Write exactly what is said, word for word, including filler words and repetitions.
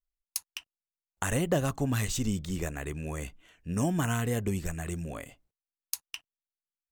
Arendaga kũmahe ciringi igana rĩmwe, no mararĩ andũ igana rĩmwe.